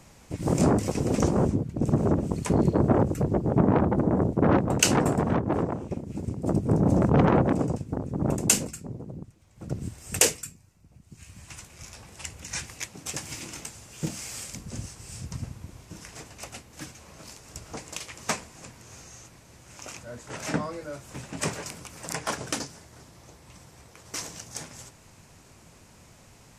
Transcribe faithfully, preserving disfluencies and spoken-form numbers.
That's not strong enough.